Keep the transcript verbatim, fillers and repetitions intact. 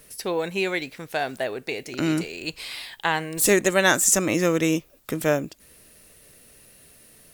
tour, and he already confirmed there would be a D V D. Mm. And so they've announced something he's already confirmed.